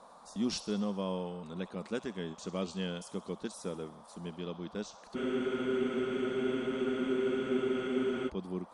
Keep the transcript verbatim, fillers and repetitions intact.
Już trenował lekkoatletykę i przeważnie skok o tyczce, ale w sumie wielobój też. Podwórku.